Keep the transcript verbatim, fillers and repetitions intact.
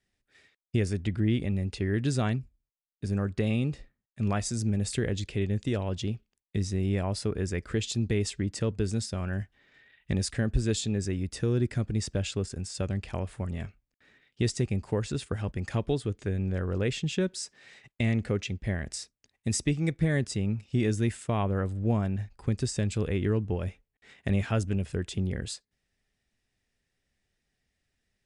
He has a degree in interior design, is an ordained and licensed minister educated in theology, is a, he also is a Christian-based retail business owner, and his current position is a utility company specialist in Southern California. He has taken courses for helping couples within their relationships and coaching parents. And speaking of parenting, he is the father of one quintessential eight-year-old boy and a husband of thirteen years.